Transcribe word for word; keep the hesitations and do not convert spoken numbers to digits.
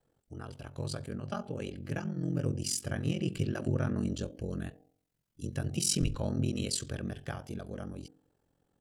Un'altra cosa che ho notato è il gran numero di stranieri che lavorano in Giappone. In tantissimi combini e supermercati lavorano.